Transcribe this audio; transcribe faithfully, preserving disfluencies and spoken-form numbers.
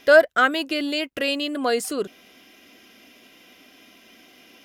तर आमी गेल्लीं ट्रेनीन मैसूर.